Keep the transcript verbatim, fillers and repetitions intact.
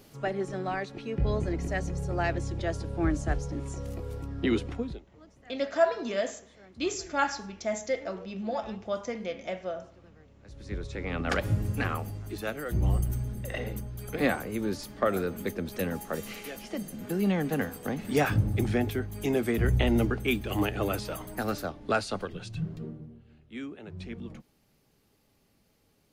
But his enlarged pupils and excessive saliva suggest a foreign substance. He was poisoned. In the coming years, this trust will be tested and will be more important than ever. Esposito's checking on that right now. Is that Eric Vaughn? Hey. Yeah, he was part of the victim's dinner party. He's the billionaire inventor, right? Yeah, inventor, innovator, and number eight on my L S L. L S L. Last Supper list. You and a table of...